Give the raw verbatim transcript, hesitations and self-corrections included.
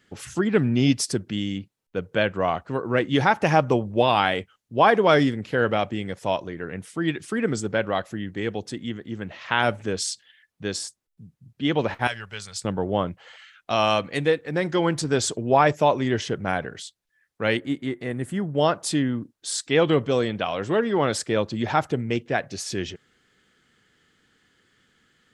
freedom needs to be the bedrock, right? You have to have the why. Why do I even care about being a thought leader? And freedom, freedom is the bedrock for you to be able to even, even have this, this, be able to have your business, number one. Um, and then, and then go into this, why thought leadership matters, right? And if you want to scale to a billion dollars, wherever you want to scale to, you have to make that decision.